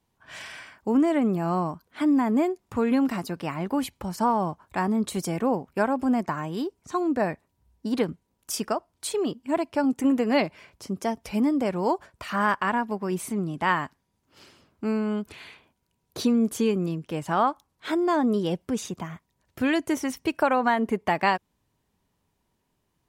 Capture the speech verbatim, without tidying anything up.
오늘은요, 한나는 볼륨 가족이 알고 싶어서 라는 주제로 여러분의 나이, 성별, 이름, 직업, 취미, 혈액형 등등을 진짜 되는 대로 다 알아보고 있습니다. 음, 김지은님께서 한나 언니 예쁘시다. 블루투스 스피커로만 듣다가